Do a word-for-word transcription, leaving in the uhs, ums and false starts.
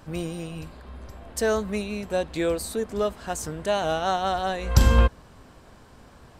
me, tell me that your sweet love hasn't died.